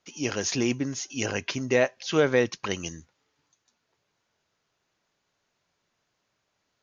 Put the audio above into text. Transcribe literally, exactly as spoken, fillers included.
ihres Lebens ihre Kinder zur Welt bringen.